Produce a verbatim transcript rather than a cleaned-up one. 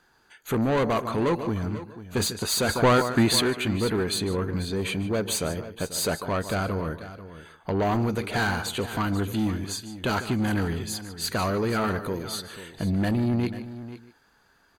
For more about Colloquium, visit the Sequart Research and Literacy Organization website at sequart dot org. Along with the cast, you'll find reviews, documentaries, scholarly articles, and many unique